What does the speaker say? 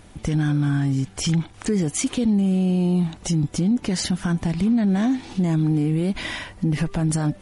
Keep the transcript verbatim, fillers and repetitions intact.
tenana ity. Toizantsika ny dinidinika sy ny fantaliana na ny amin'ny hoe ny fampanjana